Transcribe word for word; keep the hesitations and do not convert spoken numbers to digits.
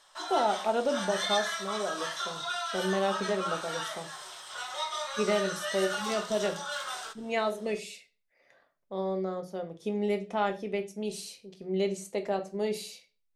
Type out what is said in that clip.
Da arada bir bakarsın abi alırsan. Ben merak ederim bak alırsam. Girerim stalk'ımı yaparım. Kim yazmış? Ondan sonra kimleri takip etmiş? Kimler istek atmış?